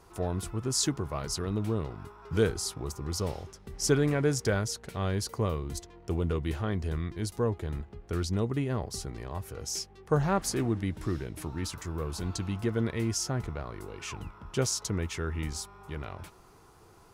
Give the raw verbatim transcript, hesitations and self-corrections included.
forms with a supervisor in the room. This was the result. Sitting at his desk, eyes closed, the window behind him is broken. There is nobody else in the office. Perhaps it would be prudent for researcher Rosen to be given a psych evaluation, just to make sure he's, you know,